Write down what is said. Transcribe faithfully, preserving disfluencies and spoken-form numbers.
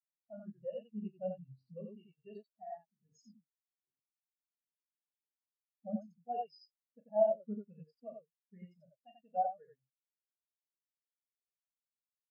Under dedicated dungeons located just past the sea. Once in place, the paddle equipped with its hook creates an effective outrigger.